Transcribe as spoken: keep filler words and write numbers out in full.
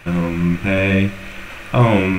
Home pay, home